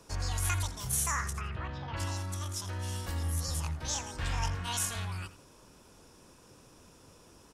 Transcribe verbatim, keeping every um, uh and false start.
There's something that's soft, but I want you to pay attention, because these are really good nursery rhymes.